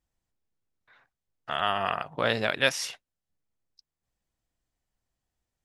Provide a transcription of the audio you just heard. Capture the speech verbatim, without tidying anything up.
Ah, ¿cuál es la galaxia?